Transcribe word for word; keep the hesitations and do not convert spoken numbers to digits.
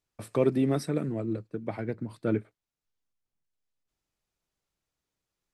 الافكار دي مثلا ولا بتبقى حاجات مختلفة؟